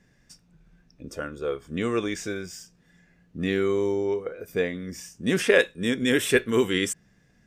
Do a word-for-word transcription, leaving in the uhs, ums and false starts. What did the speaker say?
in terms of new releases, new things, new shit, new new shit movies.